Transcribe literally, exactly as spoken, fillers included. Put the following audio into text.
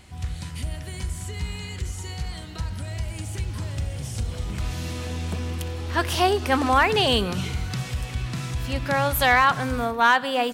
Okay, good morning. A few girls are out in the lobby. I